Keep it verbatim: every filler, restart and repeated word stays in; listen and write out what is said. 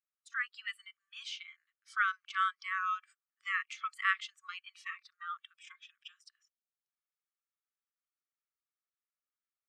strike you as an admission from John Dowd that Trump's actions might in fact amount to obstruction of justice?